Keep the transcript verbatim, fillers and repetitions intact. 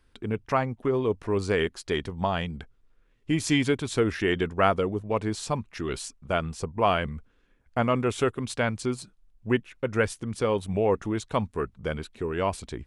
in a tranquil or prosaic state of mind. He sees it associated rather with what is sumptuous than sublime, and under circumstances which address themselves more to his comfort than his curiosity.